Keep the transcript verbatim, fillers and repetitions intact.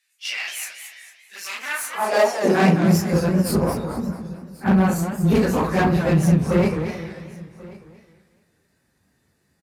Allerlei gehört dazu. Anders geht es auch gar nicht bei diesem Projekt.